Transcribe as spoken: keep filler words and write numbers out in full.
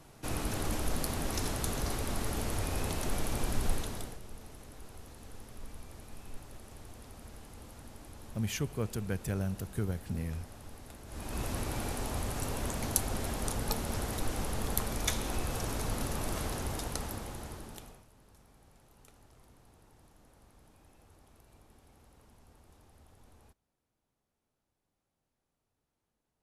Ami sokkal többet jelent a köveknél.